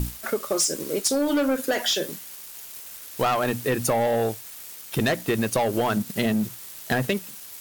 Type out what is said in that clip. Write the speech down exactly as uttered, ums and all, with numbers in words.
microcosm. It's all a reflection. Wow, and it, it's all connected and it's all one. And and I think